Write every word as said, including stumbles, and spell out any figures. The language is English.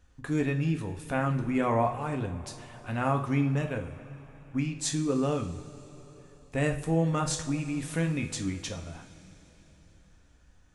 Good and evil found we are our island and our green meadow, we two alone. Therefore must we be friendly to each other.